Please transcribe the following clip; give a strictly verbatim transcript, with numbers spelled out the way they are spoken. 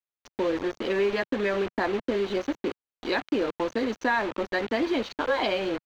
coisas. Eu iria também aumentar minha inteligência, assim. E aqui, eu conselho isso, ah, eu considero inteligente também.